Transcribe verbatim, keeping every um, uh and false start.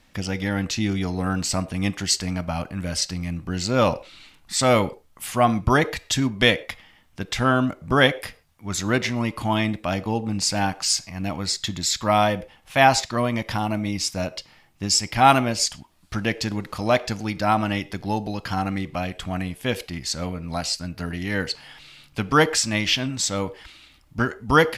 because I guarantee you you'll learn something interesting about investing in Brazil. So, from brick to B I C. The term brick was originally coined by Goldman Sachs, and that was to describe fast-growing economies that this economist predicted would collectively dominate the global economy by twenty fifty, so in less than thirty years. The BRICS nation, so B R I C